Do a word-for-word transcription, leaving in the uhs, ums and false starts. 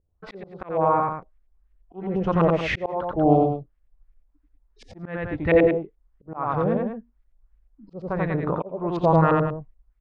została umieszczona w środku symetrii tej blachy, zostanie tylko obrócona